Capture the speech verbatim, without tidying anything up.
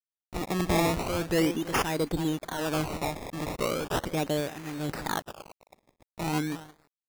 and then further we decided to meet a little fest in the States together and hang out. Um,